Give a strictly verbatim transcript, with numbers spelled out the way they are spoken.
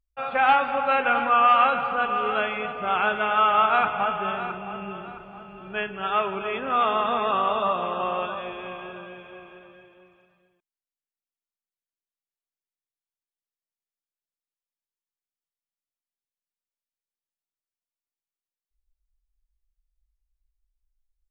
أفضل ما صليت على أحد من أوليائك.